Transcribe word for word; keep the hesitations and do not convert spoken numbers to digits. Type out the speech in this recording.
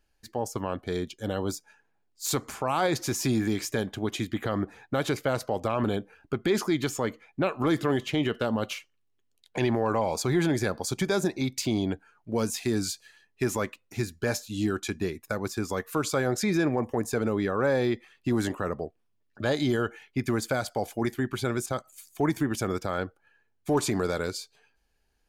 baseball savant page, and I was surprised to see the extent to which he's become not just fastball dominant, but basically just like not really throwing his changeup that much anymore at all. So here's an example. So two thousand eighteen was his his like his best year to date. That was his like first Cy Young season, one point seven oh E R A. He was incredible. That year, he threw his fastball forty-three percent of his time, forty-three percent of the time, four-seamer that is,